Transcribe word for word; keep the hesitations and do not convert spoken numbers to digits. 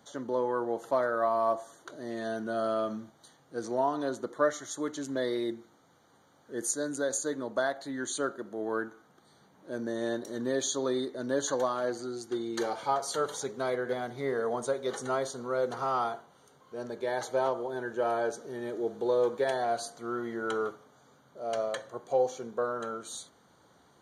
blower will fire off, and um, as long as the pressure switch is made, it sends that signal back to your circuit board, and then initially initializes the uh, hot surface igniter down here. Once that gets nice and red and hot, then the gas valve will energize, and it will blow gas through your uh, propulsion burners